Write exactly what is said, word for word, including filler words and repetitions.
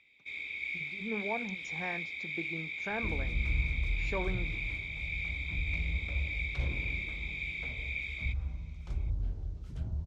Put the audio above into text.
He didn't want his hand to begin trembling, showing